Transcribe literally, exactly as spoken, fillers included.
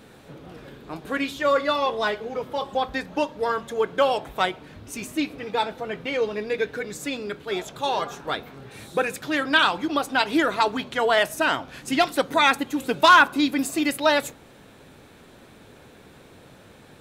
I'm pretty sure y'all like, who the fuck brought this bookworm to a dog fight? See, Seifton got in front of Deal and the nigga couldn't seem to play his cards right. But it's clear now, you must not hear how weak your ass sound. See, I'm surprised that you survived to even see this last